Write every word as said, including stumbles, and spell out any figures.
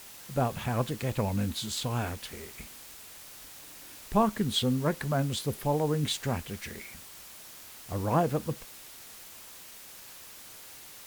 about how to get on in society. Parkinson recommends the following strategy. Arrive at the